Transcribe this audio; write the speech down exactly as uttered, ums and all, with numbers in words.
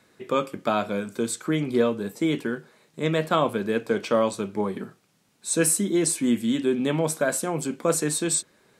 l'époque par The Screen Guild Theatre et mettant en vedette Charles Boyer. Ceci est suivi d'une démonstration du processus